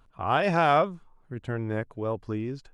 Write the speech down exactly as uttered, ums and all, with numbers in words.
"I have," returned Nick, well pleased.